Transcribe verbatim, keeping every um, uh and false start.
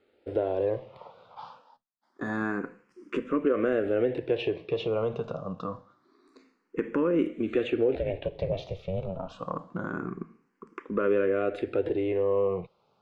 dare, eh, che proprio a me veramente piace, piace veramente tanto. E poi mi piace molto che tutte queste film, non so, eh, Bravi ragazzi, Il Padrino,